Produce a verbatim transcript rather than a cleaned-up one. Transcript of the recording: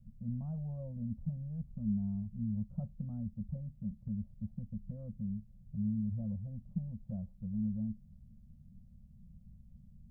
In my world, in ten years from now, we will customize the patient to the specific therapy, and we would have a whole tool chest of intervention.